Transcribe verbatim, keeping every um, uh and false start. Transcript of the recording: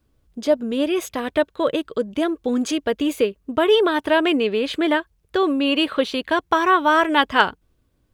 जब मेरे स्टार्टअप को एक उद्यम पूंजीपति से बड़ी मात्रा में निवेश मिला तो मेरी खुशी का पारावार न था।